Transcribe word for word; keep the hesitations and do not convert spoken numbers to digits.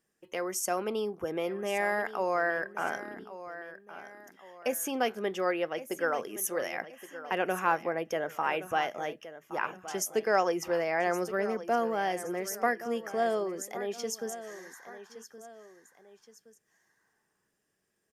There were so many women there, or, um it seemed like the majority of, like, the girlies were there. I don't know how everyone identified, but, like, yeah, just the girlies were there, and everyone was wearing their boas and their sparkly clothes, and it just was